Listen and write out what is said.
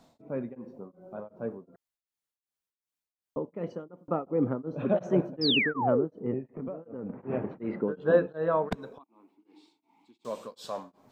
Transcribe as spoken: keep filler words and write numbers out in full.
played against them and I tabled them. Okay, so enough about Grimhammers. The best thing to do with the Grimhammers is convert them yeah. into these gods. They, they are in the pipeline for this, just so I've got some